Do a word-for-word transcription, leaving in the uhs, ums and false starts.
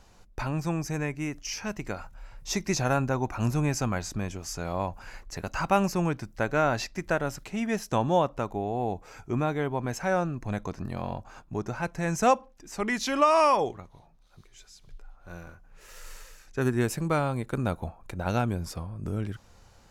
방송 새내기 취하디가 식디 잘한다고 방송에서 말씀해 줬어요. 제가 타 방송을 듣다가 식디 따라서 케이비에스 넘어왔다고 음악 앨범에 사연 보냈거든요. 모두 하트 핸즈업 소리 질러! 라고 남겨주셨습니다. 예. 자, 이제 생방이 끝나고 이렇게 나가면서 늘 이렇게